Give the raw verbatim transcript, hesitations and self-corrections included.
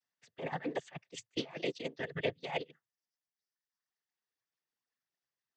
Esperaba en la sacristía leyendo el breviario.